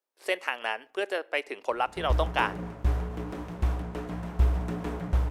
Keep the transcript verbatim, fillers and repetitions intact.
เส้นทางนั้นเพื่อจะไปถึงผลลัพธ์ที่เราต้องการ